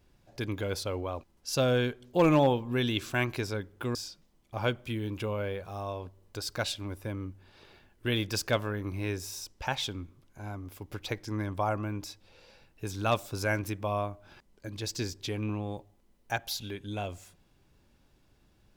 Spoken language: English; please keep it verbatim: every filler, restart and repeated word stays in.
didn't go so well. So all in all, really, Frank is a great... I hope you enjoy our discussion with him, really discovering his passion um, for protecting the environment, his love for Zanzibar, and just his general absolute love